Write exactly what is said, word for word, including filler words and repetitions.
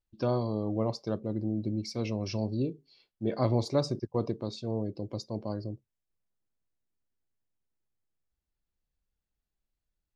Tard, heu, ou alors c'était la plaque de de mixage en janvier, mais avant cela, c'était quoi tes passions et ton passe-temps, par exemple?